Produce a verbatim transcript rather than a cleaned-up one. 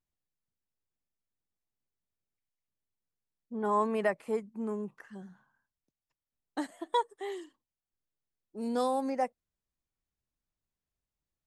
No, mira que nunca. No, mira,